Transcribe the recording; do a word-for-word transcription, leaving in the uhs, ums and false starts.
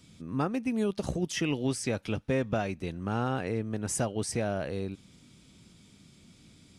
מה מדיניות החוץ של רוסיה כלפי ביידן? מה מנסה רוסיה